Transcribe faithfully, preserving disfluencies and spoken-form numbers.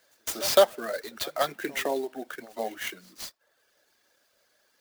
the sufferer into uncontrollable convulsions.